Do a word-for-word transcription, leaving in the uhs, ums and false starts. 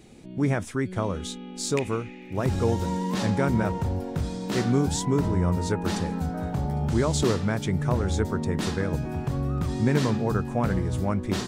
We have three colors: silver, light golden, and gunmetal. It moves smoothly on the zipper tape. We also have matching color zipper tapes available. Minimum order quantity is one piece.